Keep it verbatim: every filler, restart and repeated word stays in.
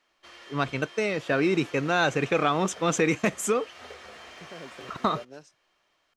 Imagínate Xavi dirigiendo a Sergio Ramos, ¿cómo sería eso? El Sergio Buenas.